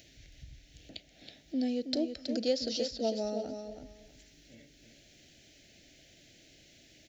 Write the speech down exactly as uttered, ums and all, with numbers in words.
на ютуб где существовала